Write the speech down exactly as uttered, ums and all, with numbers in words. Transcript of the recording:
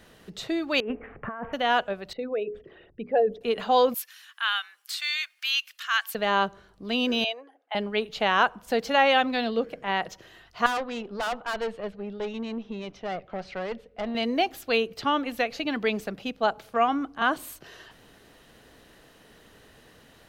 Two weeks, pass it out over two weeks because it holds um, two big parts of our lean in and reach out. So today I'm going to look at how we love others as we lean in here today at Crossroads. And then next week, Tom is actually going to bring some people up from us